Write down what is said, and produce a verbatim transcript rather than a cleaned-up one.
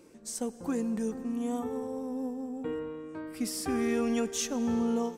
Sao quên được nhau khi xưa yêu nhau trong lo